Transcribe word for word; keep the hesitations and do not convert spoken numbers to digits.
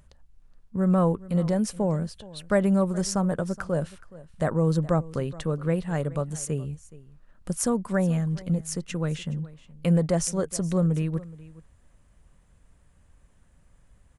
Remote, in a dense forest, spreading over the summit of a cliff that rose abruptly to a great height above the sea, but so grand in its situation, in the desolate sublimity which